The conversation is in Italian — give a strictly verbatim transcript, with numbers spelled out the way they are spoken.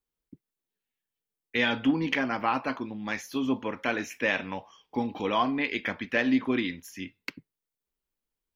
È ad unica navata con un maestoso portale esterno con colonne e capitelli corinzi.